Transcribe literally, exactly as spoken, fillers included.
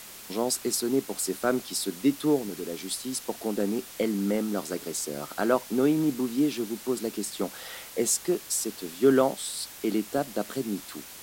vengeance et ce n'est pour ces femmes qui se détournent de la justice pour condamner elles-mêmes leurs agresseurs. Alors, Noémie Bouvier, je vous pose la question. Est-ce que cette violence est l'étape d'après MeToo ?